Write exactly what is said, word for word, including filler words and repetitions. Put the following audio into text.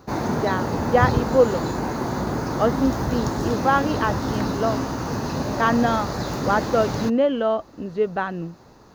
ja ibolo osisi ivoiri achien lo kana wato jine lo nzue banu.